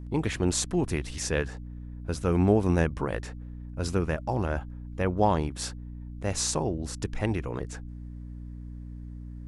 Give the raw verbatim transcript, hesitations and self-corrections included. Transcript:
Englishmen sported, he said, as though more than their bread, as though their honour, their wives, their souls depended on it.